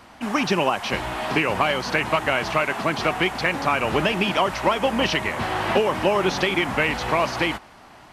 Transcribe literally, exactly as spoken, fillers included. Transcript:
Regional action. The Ohio State Buckeyes try to clinch the Big Ten title when they meet arch rival Michigan. Or Florida State invades cross-state